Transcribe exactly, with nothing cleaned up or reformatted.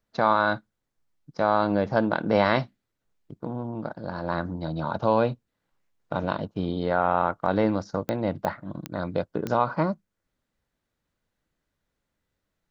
cho cho người thân bạn bè ấy, thì cũng gọi là làm nhỏ nhỏ thôi. Còn lại thì ờ, có lên một số cái nền tảng làm việc tự do khác.